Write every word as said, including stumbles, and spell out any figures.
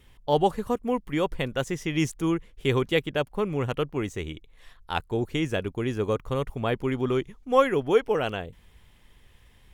অৱশেষত মোৰ প্ৰিয় ফেণ্টাছী ছিৰিজটোৰ শেহতীয়া কিতাপখন মোৰ হাতত পৰিছেহি। আকৌ সেই যাদুকৰী জগতখনত সোমাই পৰিবলৈ মই ৰ'বই পৰা নাই!